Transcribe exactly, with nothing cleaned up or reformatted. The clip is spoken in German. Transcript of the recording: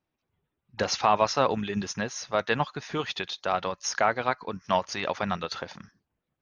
Das Fahrwasser um Lindesnes war dennoch gefürchtet, da dort Skagerrak und Nordsee aufeinandertreffen.